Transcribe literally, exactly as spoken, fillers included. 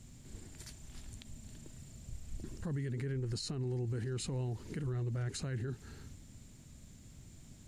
Probably going to get into the sun a little bit here, so I'll get around the back side here.